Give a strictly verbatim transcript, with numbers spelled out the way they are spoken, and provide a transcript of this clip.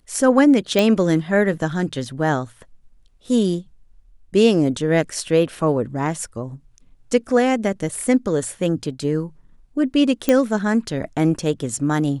So when the chamberlain heard of the hunter's wealth, he, being a direct, straightforward rascal, declared that the simplest thing to do would be to kill the hunter and take his money.